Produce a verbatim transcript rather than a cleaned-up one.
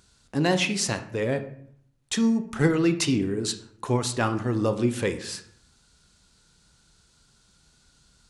And as she sat there, two pearly tears coursed down her lovely face.